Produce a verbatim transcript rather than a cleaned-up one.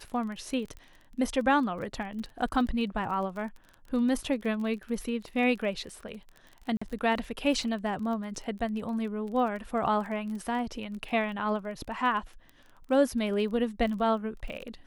former seat, Mister Brownlow returned, accompanied by Oliver, whom Mister Grimwig received very graciously, and if the gratification of that moment had been the only reward for all her anxiety and care in Oliver's behalf, Rose Maylie would have been well repaid,